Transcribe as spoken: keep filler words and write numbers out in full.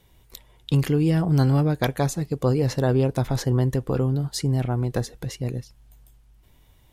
Incluía una nueva carcasa que podía ser abierta fácilmente por uno sin herramientas especiales.